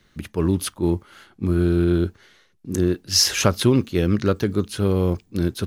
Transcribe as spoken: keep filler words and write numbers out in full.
być po ludzku, z szacunkiem dla tego, co, co